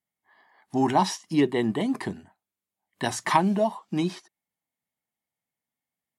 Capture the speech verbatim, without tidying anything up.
Wo lasst ihr denn denken? Das kann doch nicht